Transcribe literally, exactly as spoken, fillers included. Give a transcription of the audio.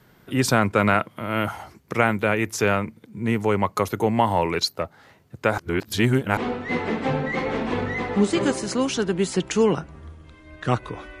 isäntänä äh, brändää itseään niin voimakkaasti kuin mahdollista ja tähtyy siihen. Muzika se sluša da bi se čula. Kako?